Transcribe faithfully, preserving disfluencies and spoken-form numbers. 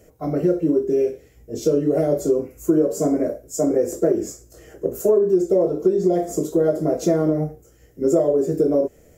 I'm gonna help you with that and show you how to free up some of that some of that space. But before we get started, please like and subscribe to my channel, and as always, hit the notification.